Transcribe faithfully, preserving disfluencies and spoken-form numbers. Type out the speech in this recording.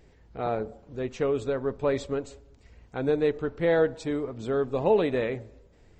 Uh, they chose their replacement, and then they prepared to observe the holy day.